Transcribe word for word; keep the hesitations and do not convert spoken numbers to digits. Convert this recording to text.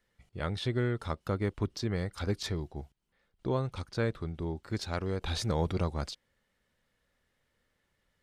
양식을 각각의 보찜에 가득 채우고 또한 각자의 돈도 그 자루에 다시 넣어두라고 하지.